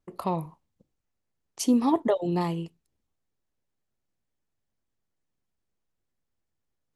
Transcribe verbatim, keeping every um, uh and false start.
Cỏ. Chim hót đầu ngày.